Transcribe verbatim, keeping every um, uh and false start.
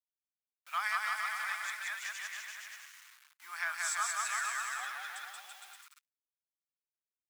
But I have other things against you. You have some there